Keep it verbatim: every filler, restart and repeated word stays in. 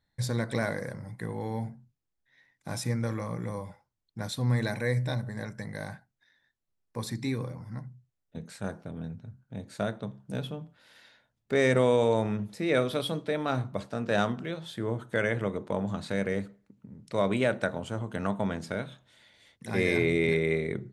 Esa es la clave, digamos, que vos haciendo lo, lo- la suma y la resta, al final tengas positivo, digamos, ¿no? Exactamente, exacto, eso. Pero mm, sí, o sea, son temas bastante amplios. Si vos querés, lo que podemos hacer es, todavía te aconsejo que no comences. Ah, ya, ya. Eh,